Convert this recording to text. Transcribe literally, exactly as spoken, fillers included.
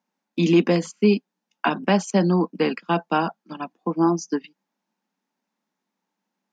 Il est basé à Bassano del Grappa dans la province de Viterbo.